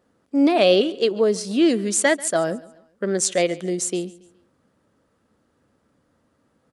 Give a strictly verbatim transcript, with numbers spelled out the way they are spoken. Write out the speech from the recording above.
"Nay, it was you who said so," remonstrated Lucy.